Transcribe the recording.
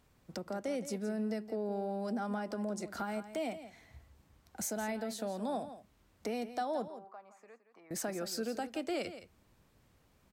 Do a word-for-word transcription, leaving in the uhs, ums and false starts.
とかで自分でこう名前と文字変えてスライドショーのデータを動画にするっていう作業をするだけで